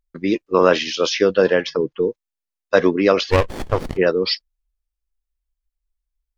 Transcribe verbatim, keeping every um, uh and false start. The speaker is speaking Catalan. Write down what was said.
servir la legislació de drets d'autor per obrir els drets dels creadors.